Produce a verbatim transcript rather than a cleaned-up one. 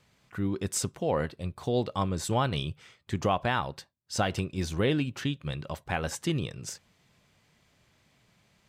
drew its support and called on Mezwani to drop out, citing Israeli treatment of Palestinians.